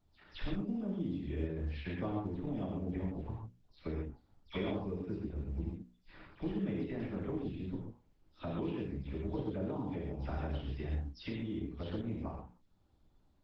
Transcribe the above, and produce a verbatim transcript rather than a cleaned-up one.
成功的秘诀是抓住重要的目标不放，所以不要做自己的奴隶。不是每件事都必须做，很多事情只不过是在浪费我们大家的时间、精力和生命罢了。